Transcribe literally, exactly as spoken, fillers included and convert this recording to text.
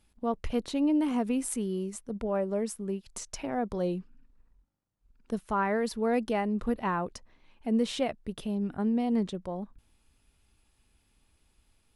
While pitching in the heavy seas, the boilers leaked terribly. The fires were again put out, and the ship became unmanageable.